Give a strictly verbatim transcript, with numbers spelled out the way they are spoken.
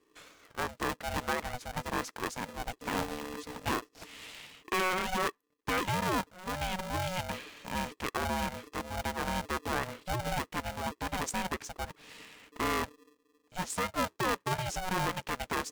on tää kyllä meidän semmoinen raskaisen teollisuus. Ja tää ero moniin muihin ehkä aloihin tämän nimenomaan tapaan joululla kävi mulle todella selväksi, kun jos sen kohtaa peliseuralla, mikä taas